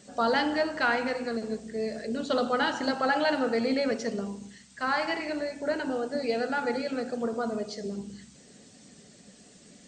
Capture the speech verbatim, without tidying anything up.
பழங்கள், காய்கறிகளுக்கு இன்னும் சொல்லப்போனா சில பழங்கள நம்ம வெளியிலேயே வச்சிடலாம். காய்கறிகளை கூட நம்ம வந்து எதெல்லாம் வெளியில் வைக்க முடியுமோ அத வச்சிடலாம்.